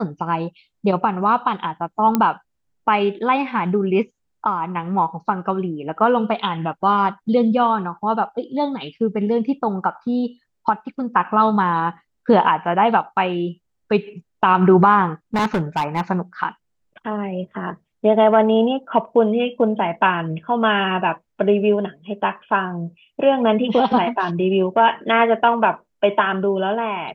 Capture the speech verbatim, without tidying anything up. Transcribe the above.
สนใจเดี๋ยวปั่นว่าปั่นอาจจะต้องแบบไปไล่หาดูลิสต์เอ่อหนังหมอของฝั่งเกาหลีแล้วก็ลงไปอ่านแบบว่าเรื่องย่อเนาะว่าแบบเอ้ยเรื่องไหนคือเป็นเรื่องที่ตรงกับที่พล็อตที่คุณตักเล่ามาเผื่ออาจจะได้แบบไปไปตามดูบ้างน่าสนใจน่าสนุกค่ะใช่ค่ะยังไงวันนี้นี่ขอบคุณที่คุณสายป่านเข้ามาแบบรีวิวหนังให้ตักฟังเรื่องนั้นที่คุณสายป่านรีวิวก็น่าจะต้องแบบไปตามดูแล้วแหละ